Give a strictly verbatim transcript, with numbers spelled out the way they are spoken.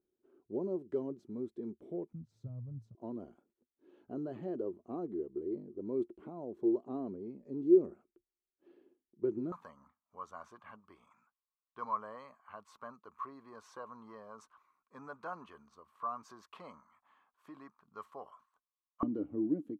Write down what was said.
one of God's most important servants on earth, and the head of arguably the most powerful army in Europe. But nothing was as it had been. De Molay had spent the previous seven years in the dungeons of France's king, Philippe the Fourth, under horrific